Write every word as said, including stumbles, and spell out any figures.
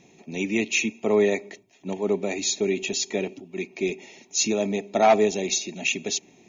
největší projekt v novodobé historii České republiky. Cílem je právě zajistit naši bezpečnost.